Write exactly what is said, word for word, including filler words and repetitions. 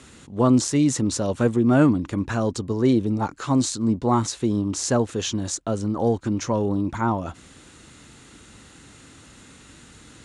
One sees himself every moment compelled to believe in that constantly blasphemed selfishness as an all-controlling power.